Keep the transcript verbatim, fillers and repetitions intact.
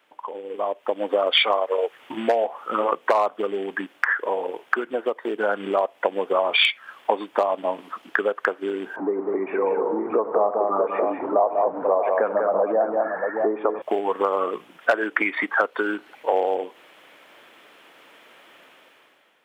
láttamozására. Ma tárgyalódik a környezetvédelmi láttamozás, azután a következő lépés a vízgazdálkodási láttamozás kellene legyen, és akkor előkészíthető a